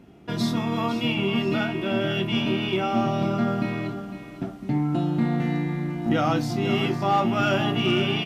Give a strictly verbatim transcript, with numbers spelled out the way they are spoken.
सोनी नगरिया प्यासी बावरी